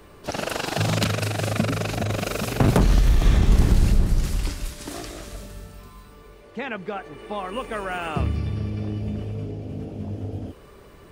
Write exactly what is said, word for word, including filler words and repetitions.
Can't have gotten far. Look around.